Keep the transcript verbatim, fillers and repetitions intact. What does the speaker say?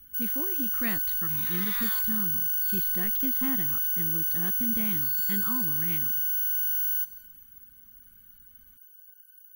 Before he crept from the end of his tunnel, he stuck his head out and looked up and down and all around.